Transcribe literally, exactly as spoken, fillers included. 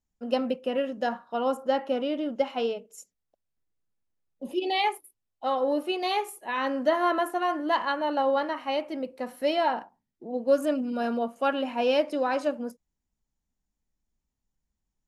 جنب الكارير ده، خلاص ده كاريري وده حياتي. وفي ناس اه وفي ناس عندها مثلا لا، انا لو انا حياتي متكفية وجوزي م- موفر لي حياتي وعايشة في